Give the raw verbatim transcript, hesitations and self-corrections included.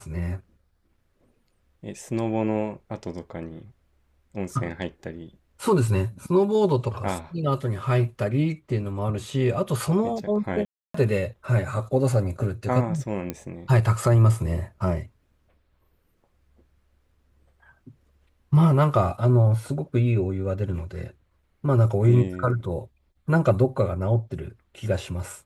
すね。え、スノボの後とかに温泉入ったり。そうですね。スノーボードとかスあ、キーの後に入ったりっていうのもあるし、あとそめっちゃ、の温泉はい。手で、はい、八甲田山に来るっていう方ああ、も、そうなんですね。はい、たくさんいますね。はい。まあなんか、あの、すごくいいお湯が出るので、まあなんかお湯に浸かるええと、なんかどっかが治ってる気がします。